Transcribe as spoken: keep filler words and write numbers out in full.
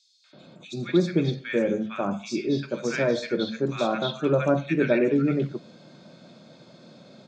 In questo emisfero, infatti, essa potrà essere osservata solo a partire dalle regioni tropicali.